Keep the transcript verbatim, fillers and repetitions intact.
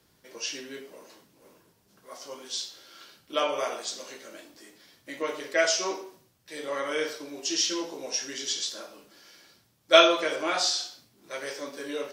Posible por, por razones laborales, lógicamente. En cualquier caso, te lo agradezco muchísimo como si hubieses estado. Dado que además, la vez anterior